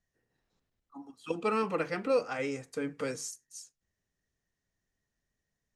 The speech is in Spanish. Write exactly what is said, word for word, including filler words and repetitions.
Como Superman, por ejemplo, ahí estoy pues